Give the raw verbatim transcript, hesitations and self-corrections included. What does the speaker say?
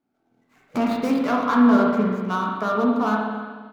Er sticht auch andere Künstler, darunter